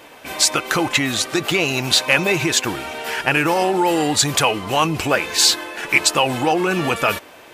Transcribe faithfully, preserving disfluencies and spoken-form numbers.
It's the coaches, the games, and the history, and it all rolls into one place. It's the Rollin' with the